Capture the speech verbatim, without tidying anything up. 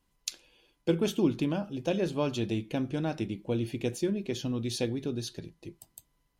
Per quest'ultima, l'Italia svolge dei campionati di qualificazioni che sono di seguito descritti.